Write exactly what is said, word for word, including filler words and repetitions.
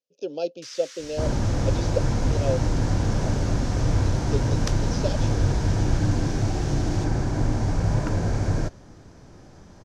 There might be something there. I just, you know, the, the, the statue.